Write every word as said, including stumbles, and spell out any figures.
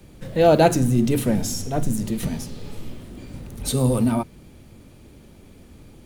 Yeah, that is the difference. That is the difference. So now